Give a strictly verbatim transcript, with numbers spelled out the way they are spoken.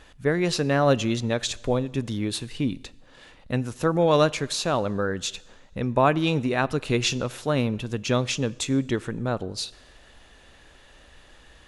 Various analogies next pointed to the use of heat, and the thermoelectric cell emerged, embodying the application of flame to the junction of two different metals.